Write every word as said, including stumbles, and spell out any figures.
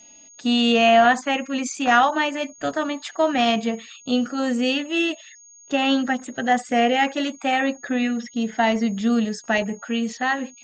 que é uma série policial, mas é totalmente de comédia. Inclusive, quem participa da série é aquele Terry Crews, que faz o Julius, pai do Chris, sabe?